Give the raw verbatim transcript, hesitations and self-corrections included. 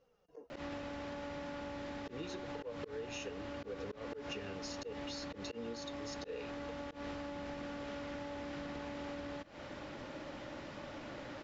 Musical cooperation with Robert Jan Stapes continues to this day.